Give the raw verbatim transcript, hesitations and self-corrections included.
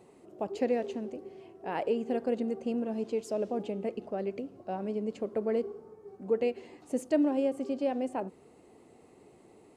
पछरे अछंती एई Tharkar जेमती theme रही it's all about gender equality आमे जेमती छोट बळे गोटे सिस्टम रही आसी जे आमे